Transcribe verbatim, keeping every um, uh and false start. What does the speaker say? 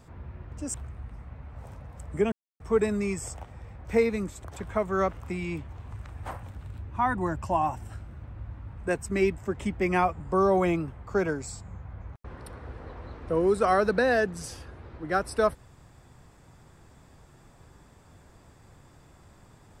Just gonna put in these pavings to cover up the hardware cloth that's made for keeping out burrowing critters. Those are the beds. We got stuff.